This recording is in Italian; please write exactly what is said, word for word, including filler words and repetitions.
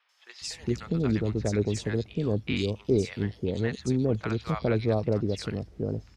Si esprime di potenziale consacrazione a Dio e, insieme, il mezzo che porta alla sua pratica affermazione.